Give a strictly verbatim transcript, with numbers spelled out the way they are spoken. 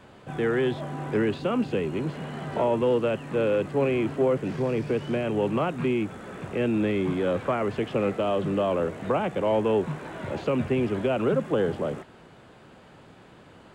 There is, there is some savings, although that uh, twenty-fourth and twenty-fifth man will not be in the uh, five or six hundred thousand dollar bracket, although uh, some teams have gotten rid of players like that.